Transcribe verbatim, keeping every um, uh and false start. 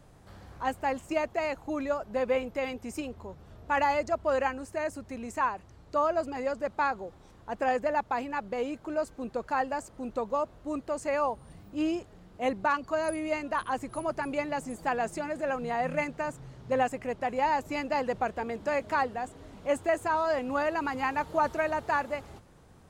hasta el siete de julio de veinte veinticinco. Para ello podrán ustedes utilizar todos los medios de pago a través de la página vehículos punto caldas punto gov punto co y el Banco de Vivienda, así como también las instalaciones de la Unidad de Rentas de la Secretaría de Hacienda del Departamento de Caldas, este sábado de nueve de la mañana a cuatro de la tarde.